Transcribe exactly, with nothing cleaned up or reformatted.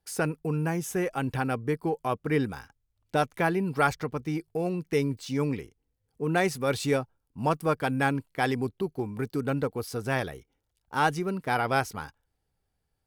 सन् उन्नाइस सय अन्ठानब्बेको अप्रिलमा तत्कालीन राष्ट्रपति ओङ तेङ चियोङले उन्नाइस वर्षीय मतवकन्नान कालिमुत्तूको मृत्युदण्डको सजायलाई आजीवन कारावासमा